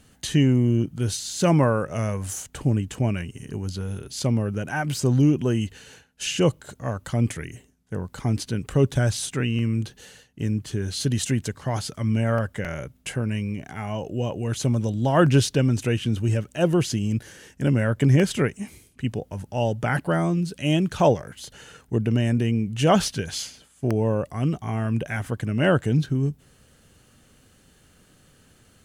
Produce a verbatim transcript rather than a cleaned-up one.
to the summer of twenty twenty. It was a summer that absolutely shook our country. There were constant protests streamed into city streets across America, turning out what were some of the largest demonstrations we have ever seen in American history. People of all backgrounds and colors were demanding justice for unarmed African Americans who